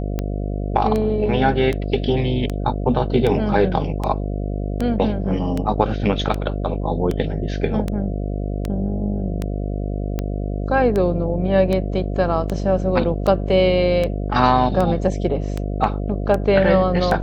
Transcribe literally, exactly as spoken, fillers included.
まあ、お土産的に函館でも買えたのか、うんうんうん、あの函館の近くだったのか覚えてないんですけど、うんうんうん、北海道のお土産って言ったら私はすごい六花亭がめっちゃ好きです。あ、六花亭のあの